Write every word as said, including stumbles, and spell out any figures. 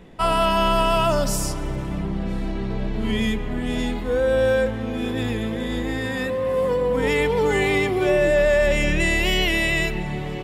We prevail, we prevail.